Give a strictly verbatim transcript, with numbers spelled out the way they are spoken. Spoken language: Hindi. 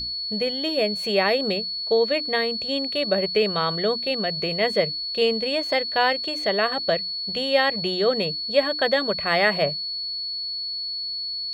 दिल्ली एनसीआई में कोविड नाइनटीन के बढ़ते मामलों के मद्देनजर केंद्रीय सरकार की सलाह पर डीआरडीओ ने यह कदम उठाया है।